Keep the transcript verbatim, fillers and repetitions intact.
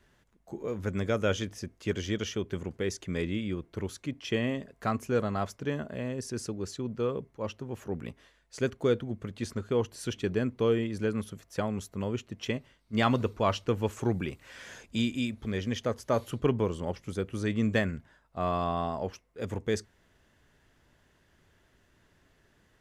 веднага даже се тиражираше от европейски медии и от руски, че канцлера на Австрия е се съгласил да плаща в рубли. След което го притиснаха още същия ден, той излезна с официално становище, че няма да плаща в рубли. И, и понеже нещата стават супер бързо, общо взето за един ден, а, общо, европейски